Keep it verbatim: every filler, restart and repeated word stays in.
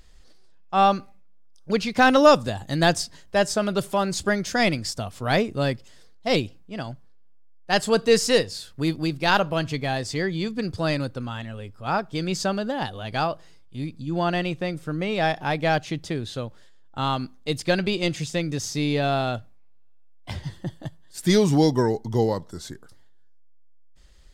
Um, which you kind of love that. And that's that's some of the fun spring training stuff, right? Like, hey, you know, that's what this is. We've, we've got a bunch of guys here. You've been playing with the minor league clock. Give me some of that. Like, I'll you you want anything from me? I, I got you too. So um, it's going to be interesting to see. Uh... Steals will go, go up this year.